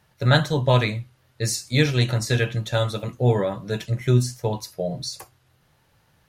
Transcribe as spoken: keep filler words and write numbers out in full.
The mental body is usually considered in terms of an aura that includes thought forms.